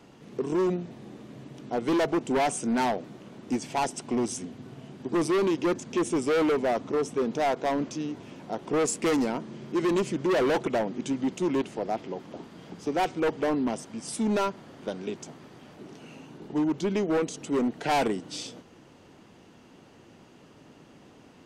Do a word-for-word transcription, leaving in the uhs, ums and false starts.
room available to us now is fast closing. Because when you get cases all over across the entire county, across Kenya, even if you do a lockdown, it will be too late for that lockdown. So that lockdown must be sooner than later. We would really want to encourage